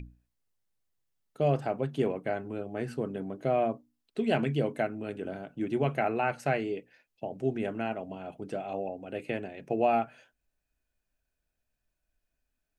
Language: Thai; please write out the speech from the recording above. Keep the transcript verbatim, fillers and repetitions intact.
ก็ถามว่าเกี่ยวกับการเมืองไหมส่วนหนึ่งมันก็ทุกอย่างมันเกี่ยวกับการเมืองอยู่แล้วฮะอยู่ที่ว่าการลากไส้ของผู้มีอำนาจออกมาคุณจะเอาออกมาได้แค่ไหนเพราะว่า